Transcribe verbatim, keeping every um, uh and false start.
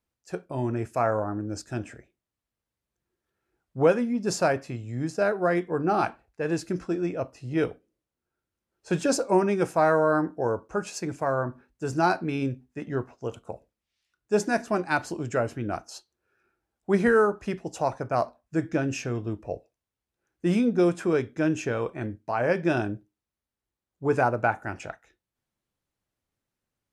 to own a firearm in this country. Whether you decide to use that right or not, that is completely up to you. So just owning a firearm or purchasing a firearm does not mean that you're political. This next one absolutely drives me nuts. We hear people talk about the gun show loophole. That you can go to a gun show and buy a gun without a background check.